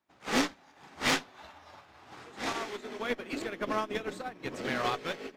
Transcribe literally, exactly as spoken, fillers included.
Was in the way, but he's going to come around the other side and get some air off it.